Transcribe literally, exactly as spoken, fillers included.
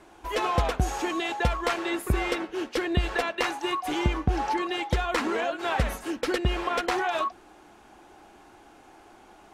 Trinidad run the scene. Trinidad is the team. Trinidad real nice. Trinidad man real.